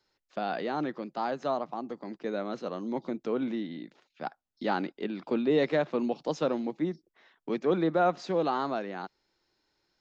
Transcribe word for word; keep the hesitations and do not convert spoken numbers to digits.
فيعني كنت عايز اعرف عندكم كده مثلا، ممكن تقول لي ف- يعني الكلية كده في المختصر المفيد، وتقول لي بقى في سوق العمل يعني